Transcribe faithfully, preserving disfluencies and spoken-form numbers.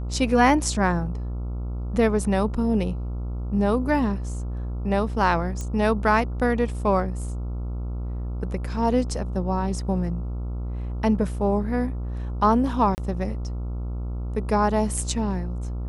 She glanced round. There was no pony, no grass, no flowers, no bright-birded forest, but the cottage of the wise woman, and before her, on the hearth of it, the goddess child,